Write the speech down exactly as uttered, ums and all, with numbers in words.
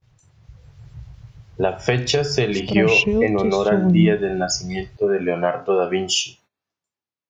La fecha se eligió en honor al día del nacimiento de Leonardo da Vinci.